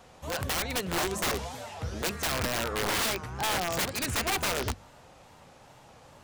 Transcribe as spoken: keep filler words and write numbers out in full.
Not, not even use like link down there or like oh. even support